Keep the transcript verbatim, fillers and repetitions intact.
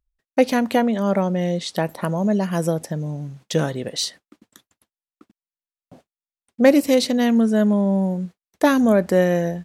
و کم کم این آرامش در تمام لحظاتمون جاری بشه. مدیتیشن امروزمون در مورد